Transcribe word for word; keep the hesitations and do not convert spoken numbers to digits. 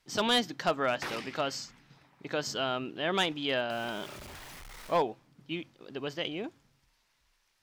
Someone has to cover us though, because because um there might be a. Oh, you was that you?